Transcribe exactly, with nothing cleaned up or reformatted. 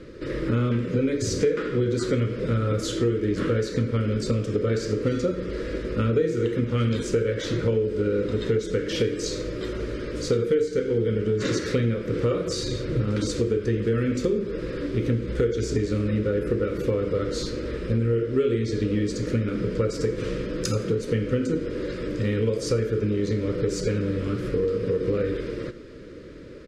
Um, the next step, we're just going to uh, screw these base components onto the base of the printer. Uh, these are the components that actually hold the, the Perspex sheets. So the first step we're going to do is just clean up the parts, uh, just with a deburring tool. You can purchase these on eBay for about five bucks, and they're really easy to use to clean up the plastic after it's been printed, and a lot safer than using like a Stanley knife or a, or a blade.